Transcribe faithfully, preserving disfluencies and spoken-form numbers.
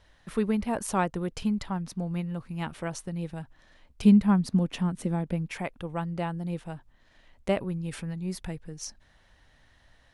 If we went outside, there were ten times more men looking out for us than ever, ten times more chance of our being tracked or run down than ever. That we knew from the newspapers.